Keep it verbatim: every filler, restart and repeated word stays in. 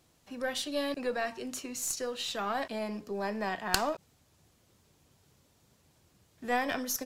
Brush again, go back into still shot and blend that out. Then I'm just going